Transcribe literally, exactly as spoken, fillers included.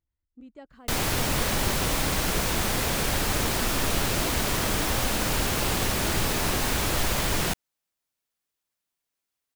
मी त्या खाली